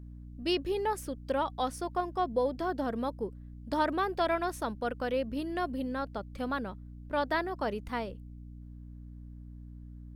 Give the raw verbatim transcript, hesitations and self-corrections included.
ବିଭିନ୍ନ ସୂତ୍ର ଅଶୋକଙ୍କ ବୌଦ୍ଧଧର୍ମକୁ ଧର୍ମାନ୍ତରଣ ସମ୍ପର୍କରେ ଭିନ୍ନ ଭିନ୍ନ ତଥ୍ୟମାନ ପ୍ରଦାନ କରିଥାଏ ।